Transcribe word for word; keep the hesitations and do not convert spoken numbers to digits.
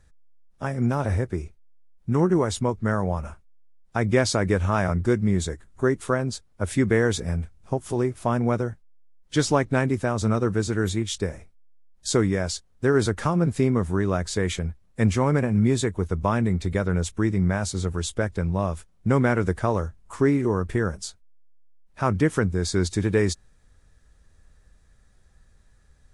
I am not a hippie. Nor do I smoke marijuana. I guess I get high on good music, great friends, a few bears and, hopefully, fine weather. Just like ninety thousand other visitors each day. So yes, there is a common theme of relaxation, enjoyment and music with the binding togetherness breathing masses of respect and love, no matter the color, creed or appearance. How different this is to today's